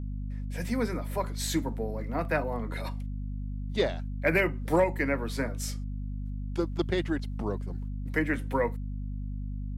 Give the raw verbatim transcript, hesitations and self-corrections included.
That team was in the fucking Super Bowl, like, not that long ago. Yeah. And they're broken ever since. The the Patriots broke them. The Patriots broke